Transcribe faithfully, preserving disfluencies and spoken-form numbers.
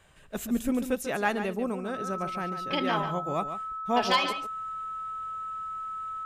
Äh, mit fünfundvierzig allein in der Wohnung, ne? Ist er wahrscheinlich äh, genau. ja, Horror. Horror. Wahrscheinlich